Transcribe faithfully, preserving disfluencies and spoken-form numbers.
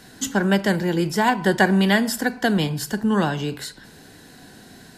permeten realitzar determinats tractaments tecnològics.